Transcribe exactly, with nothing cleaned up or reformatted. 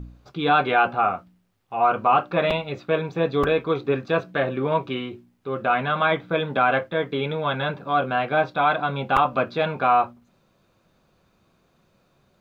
किया गया था। और बात करें इस फिल्म से जुड़े कुछ दिलचस्प पहलुओं की, तो डायनामाइट फिल्म डायरेक्टर टीनू अनंत और मेगा स्टार अमिताभ बच्चन का